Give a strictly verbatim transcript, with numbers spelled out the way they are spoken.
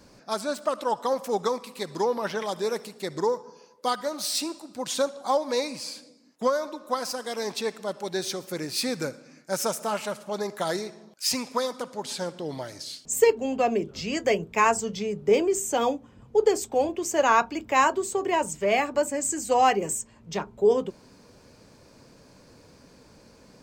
Às vezes para trocar um fogão que quebrou, uma geladeira que quebrou, pagando cinco por cento ao mês. Quando, com essa garantia que vai poder ser oferecida, essas taxas podem cair cinquenta por cento ou mais. Segundo a medida, em caso de demissão, o desconto será aplicado sobre as verbas rescisórias, de acordo